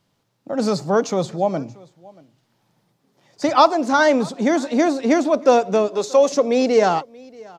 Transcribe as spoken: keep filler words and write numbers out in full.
Notice this virtuous woman. See, oftentimes, here's, here's, here's what the, the, the social media